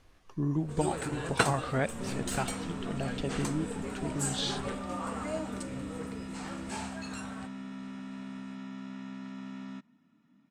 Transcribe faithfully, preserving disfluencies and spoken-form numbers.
Louban Braret fait partie de l'académie de Toulouse.